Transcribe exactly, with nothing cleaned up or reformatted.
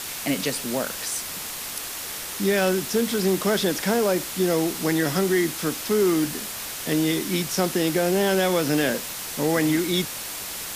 and it just works? Yeah, it's an interesting question. It's kind of like, you know, when you're hungry for food and you eat something, you go, nah, that wasn't it. Or when you eat